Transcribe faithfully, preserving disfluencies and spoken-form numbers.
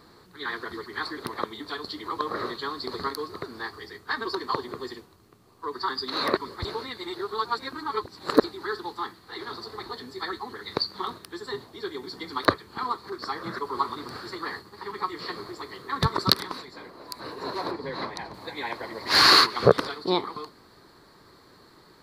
I mean, I have Gravity Rush Remastered, the more commonly used titles, Chibi Robo, and Challenge, Xenoblade Chronicles, nothing that crazy. I have Metal Slug Anthology for the PlayStation for over time, so you know, I keep only in eight Euro for like positive, but I'm not the rarest of all time. Hey, who knows, let's look at my collection and see if I already own rare games. Well, this is it. These are the elusive games in my collection. I have a lot of desire games to go for a lot of money, but this ain't rare. I own a copy of Shenmue, please like me. I own a copy of Sonic Jam, please Saturday. This is probably the rare game I have. I mean, I have Gravity Rush Remastered, the more commonly used titles, Chibi Robo.